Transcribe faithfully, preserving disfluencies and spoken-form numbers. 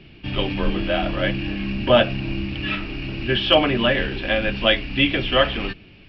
go for it with that, right? But there's so many layers, and it's like deconstruction was